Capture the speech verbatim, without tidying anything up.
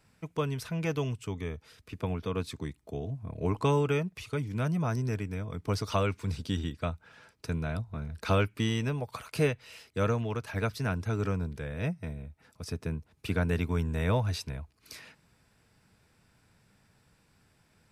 육 번님 상계동 쪽에 빗방울 떨어지고 있고 올가을엔 비가 유난히 많이 내리네요. 벌써 가을 분위기가 됐나요? 예, 가을비는 뭐 그렇게 여러모로 달갑진 않다 그러는데 예, 어쨌든 비가 내리고 있네요 하시네요.